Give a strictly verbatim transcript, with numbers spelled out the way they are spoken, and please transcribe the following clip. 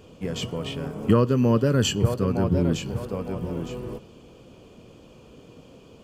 یاد مادرش افتاده بود.